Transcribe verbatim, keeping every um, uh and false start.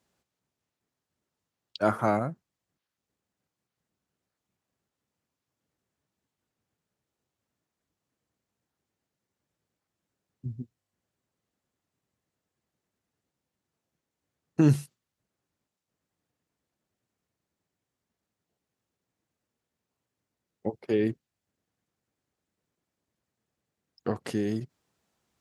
Ajá. Ujú. Mm. Okey, okey.